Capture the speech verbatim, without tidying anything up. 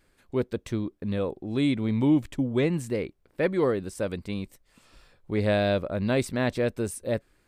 with the two nil lead. We move to Wednesday, February the seventeenth. We have a nice match at this at